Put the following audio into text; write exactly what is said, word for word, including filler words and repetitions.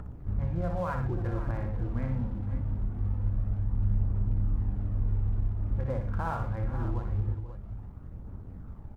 ไอ้เนี่ยเมื่อวานกูเจอแฟนคือแม่งไปแดกข้าวใครไม่รู้